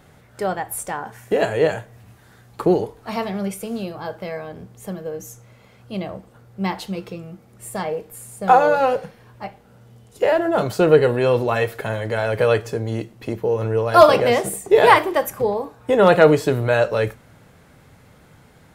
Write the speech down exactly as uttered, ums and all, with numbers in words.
do all that stuff. Yeah, yeah. Cool. I haven't really seen you out there on some of those, you know, matchmaking sites. So uh, I, yeah, I don't know. I'm sort of like a real life kind of guy. Like I like to meet people in real life. Oh, like this? Yeah. yeah, I think that's cool. You know, like how we sort of met like